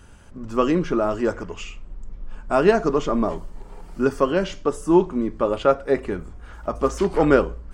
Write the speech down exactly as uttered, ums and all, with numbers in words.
דברים של הארי הקדוש. הארי הקדוש אמר, לפרש פסוק מפרשת עקב. הפסוק אומר,